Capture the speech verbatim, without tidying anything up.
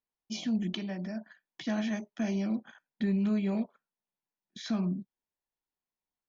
Mission du Canada, Pierre-Jacques Payen de Noyan, Somme.